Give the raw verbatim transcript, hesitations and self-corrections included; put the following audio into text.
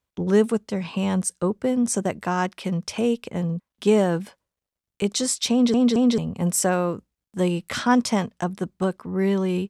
live with their hands open so that God can take and give, it just changes, changing. And so the content of the book really